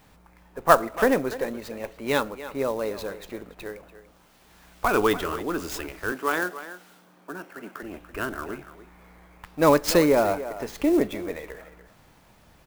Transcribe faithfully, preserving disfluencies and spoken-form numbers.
The part we printed was done using F D M with P L A as our extruded material. By the way, John, what is this thing, a hair dryer? We're not three D printing a gun, are we? No, it's a, uh, it's a skin rejuvenator.